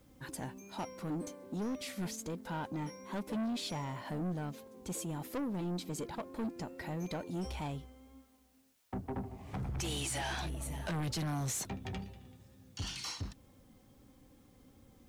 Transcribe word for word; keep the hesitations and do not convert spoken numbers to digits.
Hotpoint, your trusted partner, helping you share home love. To see our full range, visit hotpoint dot co dot uk. Deezer Originals.